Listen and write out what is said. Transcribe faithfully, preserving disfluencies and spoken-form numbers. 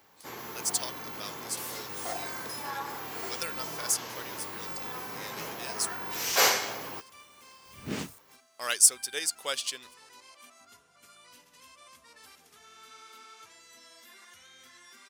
Let's talk about this whole cardio thing. Whether or not fasting cardio is a real deal, and if it is, what should we do about it? Alright, so today's question...